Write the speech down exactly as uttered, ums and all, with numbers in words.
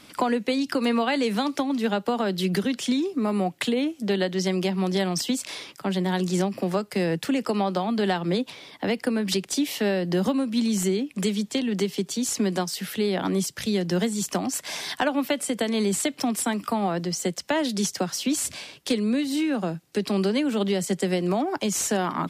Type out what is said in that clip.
Quand le pays commémorait les vingt ans du rapport du Grütli, moment clé de la Deuxième Guerre mondiale en Suisse, quand le général Guisan convoque tous les commandants de l'armée avec comme objectif de remobiliser, d'éviter le défaitisme, d'insuffler un esprit de résistance. Alors en fait, cette année, les soixante-quinze ans de cette page d'histoire suisse, quelles mesures peut-on donner aujourd'hui à cet événement ? Est-ce un